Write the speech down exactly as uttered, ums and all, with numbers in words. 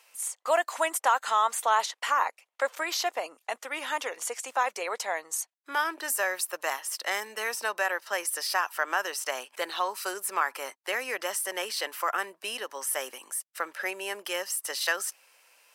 Go to quince.com slash pack for free shipping and three sixty-five day returns. Mom deserves the best, and there's no better place to shop for Mother's Day than Whole Foods Market. They're your destination for unbeatable savings, from premium gifts to shows.